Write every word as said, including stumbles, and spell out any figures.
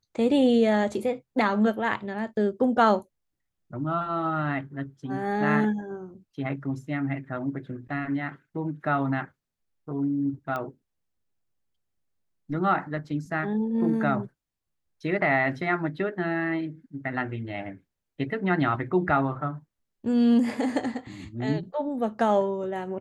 Thế thì uh, chị sẽ đảo ngược lại, nó là từ cung cầu. Đúng rồi, nó chính xác. À. Chị hãy cùng xem hệ thống của chúng ta nhé. Cung cầu nào. Cung cầu. Đúng rồi, rất chính xác. À. Cung cầu. Chị có thể cho em một chút uh, phải làm gì nhỉ? Kiến thức nho nhỏ về cung cầu được không? Ừ. Ừ. Cung và cầu là một